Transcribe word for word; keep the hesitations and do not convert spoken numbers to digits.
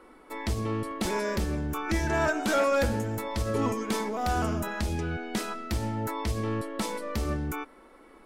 iranzewe uri wa